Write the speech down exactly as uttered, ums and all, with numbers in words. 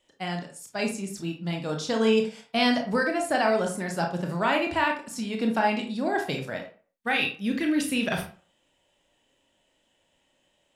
and spicy sweet mango chili. And we're going to set our listeners up with a variety pack so you can find your favorite. Right. You can receive a